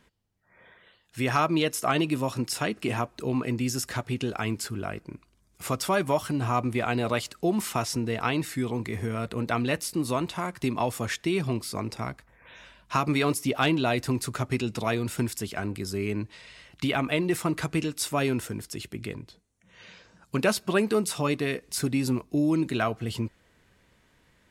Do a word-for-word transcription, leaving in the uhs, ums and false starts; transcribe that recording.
Wir haben jetzt einige Wochen Zeit gehabt, um in dieses Kapitel einzuleiten. Vor zwei Wochen haben wir eine recht umfassende Einführung gehört und am letzten Sonntag, dem Auferstehungssonntag, haben wir uns die Einleitung zu Kapitel dreiundfünfzig angesehen, die am Ende von Kapitel zweiundfünfzig beginnt. Und das bringt uns heute zu diesem unglaublichen